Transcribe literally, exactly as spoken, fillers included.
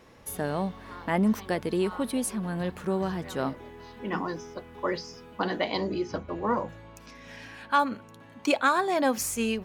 있어요. 많은 국가들이 호주의 상황을 부러워하죠. You know, is of course one of the envies of the world. Um, the island of Sea